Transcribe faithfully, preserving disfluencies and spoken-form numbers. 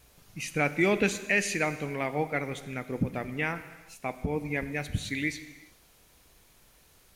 Οι στρατιώτες έσυραν τον Λαγόκαρδο στην ακροποταμιά στα πόδια μιας ψηλής